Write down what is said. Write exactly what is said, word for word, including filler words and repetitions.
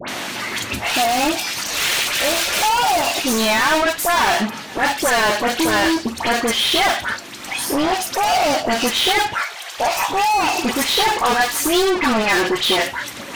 Okay. Yeah, what's that? That's a, that's a, that's a ship. What's that? That's a ship. What's that? It's a ship. Oh, that's steam coming out of the ship.